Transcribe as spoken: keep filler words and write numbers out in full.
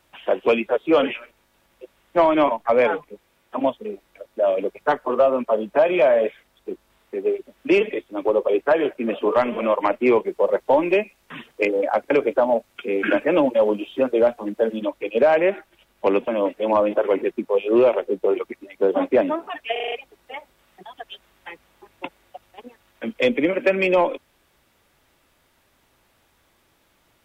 actualizaciones. No, no, a ver, estamos, eh, lo, lo que está acordado en paritaria es se, se debe cumplir, es un acuerdo paritario, tiene su rango normativo que corresponde. Eh, acá lo que estamos eh, planteando es una evolución de gastos en términos generales, por lo tanto podemos aventar cualquier tipo de duda respecto de lo que tiene que ver con este año. En, en primer término,